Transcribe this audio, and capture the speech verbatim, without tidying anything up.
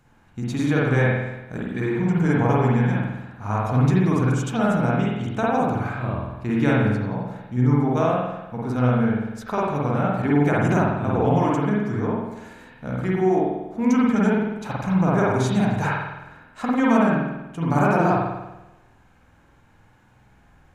이 지지자들의 홍준표에 뭐라고 있냐면 아 건진도사를 추천한 사람이 있다고 하더라 어. 얘기하면서 윤 후보가 뭐 그 사람을 스카우트하거나 데리고 온 게 아니다 라고 엄호를 좀 했고요. 그리고 홍준표는 자탕밥의 어르신이 아니다. 합류만은 좀 말아달라.